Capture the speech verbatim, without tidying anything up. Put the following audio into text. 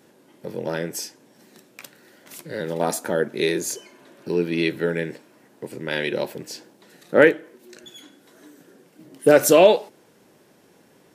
of the Lions. And the last card is Olivier Vernon over the Miami Dolphins. All right. That's all.